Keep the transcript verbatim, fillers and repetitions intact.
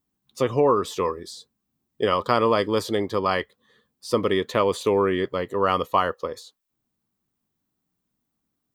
It's like horror stories, you know, kind of like listening to like somebody tell a story like around the fireplace.